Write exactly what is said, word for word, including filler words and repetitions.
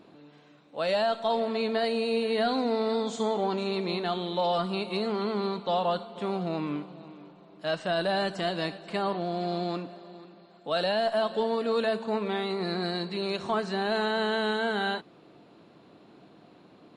ويا قوم من ينصرني من الله إن طردتهم أفلا تذكرون ولا أقول لكم عندي خزائن